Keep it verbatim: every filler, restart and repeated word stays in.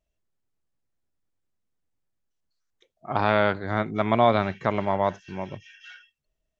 ه... ه... لما نقعد هنتكلم مع بعض في الموضوع.